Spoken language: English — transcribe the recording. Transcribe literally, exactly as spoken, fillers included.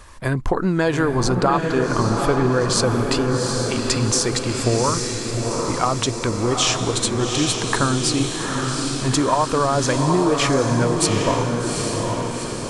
An important measure was adopted on February seventeenth, eighteen sixty-four, the object of which was to reduce the currency and to authorize a new issue of notes and bonds.